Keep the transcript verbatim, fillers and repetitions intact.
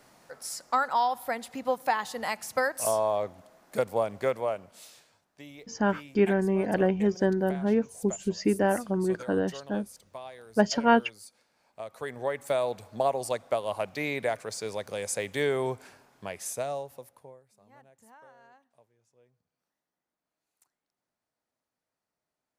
Aren't all French people fashion experts? Oh, good one, good one. سختگیرانه علیه زندان‌های خصوصی در آمریکا داشتند و چقدر Corinne Roitfeld, models like Bella Hadid, actresses like Léa Seydoux, myself, of course, I'm an expert, obviously.